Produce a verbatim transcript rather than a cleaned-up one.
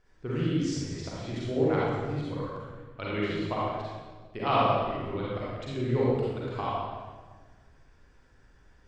The reason is that he is worn out with his work and wishes to fight. The other people went back to New York in the car.